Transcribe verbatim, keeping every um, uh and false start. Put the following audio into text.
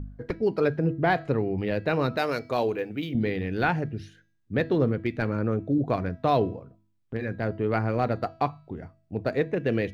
Te kuuntelette nyt Batroomia ja tämä on tämän kauden viimeinen lähetys. Me tulemme pitämään noin kuukauden tauon. Meidän täytyy vähän ladata akkuja, mutta ette te meistä